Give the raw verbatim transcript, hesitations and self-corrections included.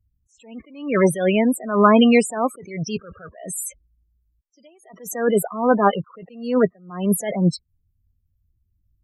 strengthening your resilience and aligning yourself with your deeper purpose. Today's episode is all about equipping you with the mindset and